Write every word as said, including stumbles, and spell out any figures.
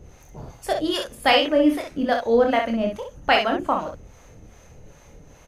So ఈ side wise ఇలా overlapping అయితే పై బాండ్ ఫామ్ అవుతుంది.